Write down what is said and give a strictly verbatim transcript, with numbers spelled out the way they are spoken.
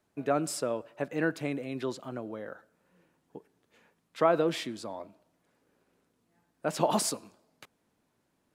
done so, have entertained angels unaware. Try those shoes on. That's awesome.